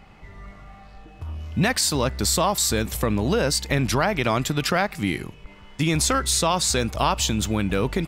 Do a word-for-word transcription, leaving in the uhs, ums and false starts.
Next, select a soft synth from the list and drag it onto the track view. The Insert Soft Synth Options window contains